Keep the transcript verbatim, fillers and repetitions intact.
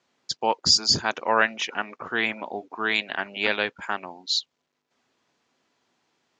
These boxes had orange and cream or green and yellow panels.